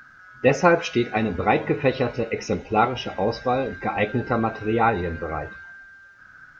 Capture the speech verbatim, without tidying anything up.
Deshalb steht eine breit gefächerte exemplarische Auswahl geeigneter Materialien bereit.